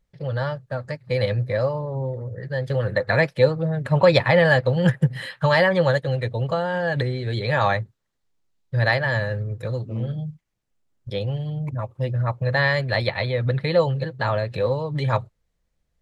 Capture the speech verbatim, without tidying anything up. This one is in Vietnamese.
Nhưng mà nó có cái kỷ niệm kiểu, nói chung là đợt đó cái kiểu không có giải nên là cũng không ấy lắm, nhưng mà nói chung là cũng có đi biểu diễn rồi. Nhưng hồi đấy là kiểu tôi Ừ. cũng diễn học thì học người ta lại dạy về binh khí luôn, cái lúc đầu là kiểu đi học